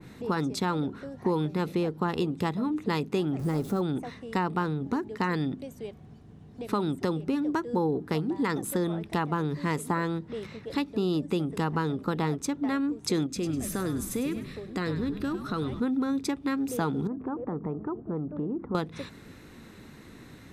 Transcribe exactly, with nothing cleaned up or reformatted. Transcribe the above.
Quan trọng, cuộc làm việc qua InCAT-Hub lại tỉnh Hải Phòng, Cao Bằng, Bắc Cạn, Phòng Tổng biên Bắc Bộ, Cánh Lạng Sơn, Cao Bằng, Hà Giang. Khách đi tỉnh Cao Bằng có đang chấp năm chương trình dọn xếp tàng hơn gốc khổng hơn mương chấp năm dòng hơn gốc tàng thành gốc gần kỹ thuật